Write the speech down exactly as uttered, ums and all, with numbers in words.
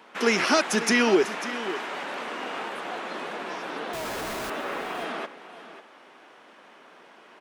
had to deal with.